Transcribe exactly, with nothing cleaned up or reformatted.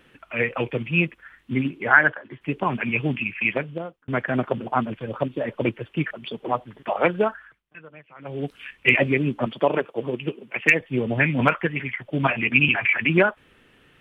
أو تمهيد لإعادة الاستيطان اليهودي في غزة كما كان قبل عام ألفين وخمسة، أي قبل تفكيك المستوطنات من قطاع غزة. هذا ما يسعى له اليمين المتطرف، وهو جزء أساسي ومهم ومركزي في الحكومة اليمينية الحالية.